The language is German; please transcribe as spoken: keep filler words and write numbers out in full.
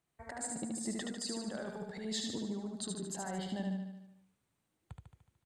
als Institution der Europäischen Union zu bezeichnen.